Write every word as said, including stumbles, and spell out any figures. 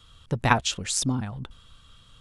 The bachelor smiled.